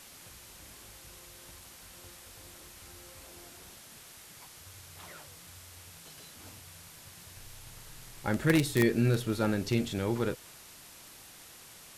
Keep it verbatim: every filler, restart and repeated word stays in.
I'm pretty certain this was unintentional, but it